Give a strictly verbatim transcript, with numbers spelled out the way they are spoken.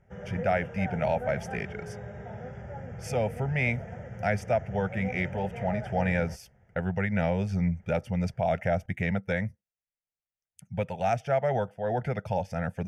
actually dive deep into all five stages. So for me, I stopped working April of twenty twenty, as everybody knows, and that's when this podcast became a thing. But the last job I worked for, I worked at a call center for